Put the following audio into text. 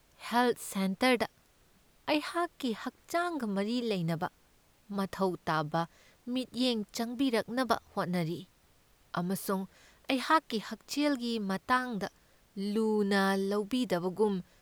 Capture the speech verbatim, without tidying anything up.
health ꯁꯦꯟꯇꯔꯗ ꯑꯩꯍꯥꯛꯀꯤ ꯍꯛꯆꯥꯡꯒ ꯃꯔꯤ ꯂꯩꯅꯕ ꯃꯊꯧ ꯇꯥꯕ ꯃꯤꯠꯌꯦꯡ ꯆꯪꯕꯤꯔꯛꯅꯕ ꯍꯣꯠꯅꯔꯤ, ꯑꯃꯁꯨꯡ ꯑꯩꯍꯥꯛꯀꯤ ꯍꯛꯁꯦꯜꯒꯤ ꯃꯇꯥꯡꯗ ꯂꯨꯅ ꯂꯧꯕꯤꯗꯕꯒꯨꯝ